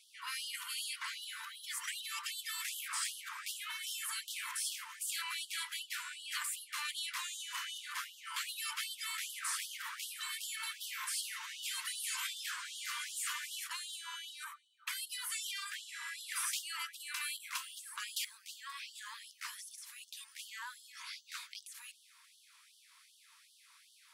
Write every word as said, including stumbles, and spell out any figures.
It's freaking me out. It's freaking